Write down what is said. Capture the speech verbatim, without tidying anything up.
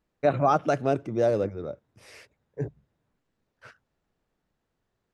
هبعت لك مركب ياخدك دلوقتي.